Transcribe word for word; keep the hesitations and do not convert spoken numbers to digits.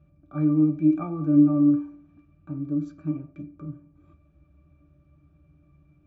I will be out the norm. I'm those kind of people.